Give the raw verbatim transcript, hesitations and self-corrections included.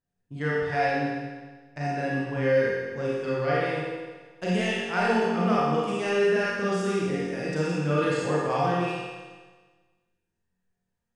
your pen and then where, like, the writing again, I don't I'm not looking at it that closely, it it doesn't notice or bother me